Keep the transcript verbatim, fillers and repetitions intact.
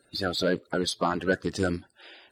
You know, so I, I respond directly to them.